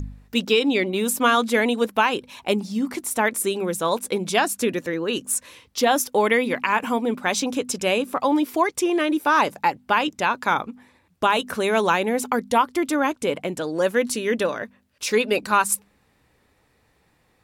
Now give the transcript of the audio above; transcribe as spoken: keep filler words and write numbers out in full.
Begin your new smile journey with Byte, and you could start seeing results in just two to three weeks. Just order your at-home impression kit today for only fourteen ninety-five at byte dot com. Byte Clear aligners are doctor-directed and delivered to your door. Treatment costs